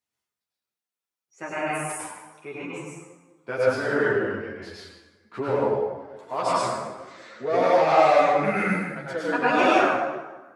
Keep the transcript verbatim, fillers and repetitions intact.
So that's good news. That's very, very good news. Cool. Awesome. Well, um, I tell you.